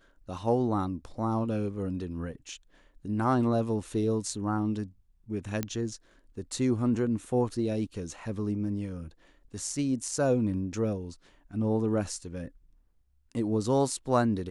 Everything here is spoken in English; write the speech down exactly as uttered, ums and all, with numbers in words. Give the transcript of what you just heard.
the whole land ploughed over and enriched, the nine level fields surrounded with hedges, the two hundred forty acres heavily manured, the seeds sown in drills, and all the rest of it. It was all splendid